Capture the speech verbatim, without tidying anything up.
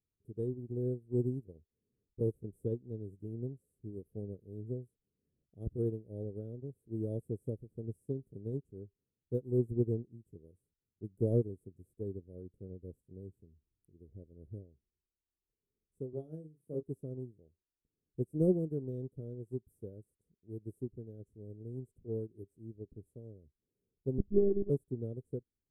today we live with evil, both from Satan and his demons, who are former angels, operating all around us. We also suffer from a sinful nature that lives within each of us, regardless of the state of our eternal destination, either heaven or hell. So why focus on evil? It's no wonder mankind is obsessed with the supernatural and leans toward its evil persona. The majority of us do not accept